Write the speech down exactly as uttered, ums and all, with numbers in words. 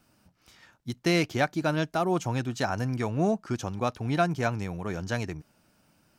이때 계약 기간을 따로 정해두지 않은 경우 그 전과 동일한 계약 내용으로 연장이 됩니다.